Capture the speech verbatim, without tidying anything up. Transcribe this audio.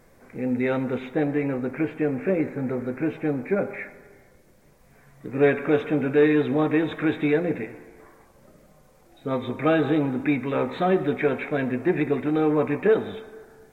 in the understanding of the Christian faith and of the Christian church. The great question today is, what is Christianity? It's not surprising that people outside the church find it difficult to know what it is.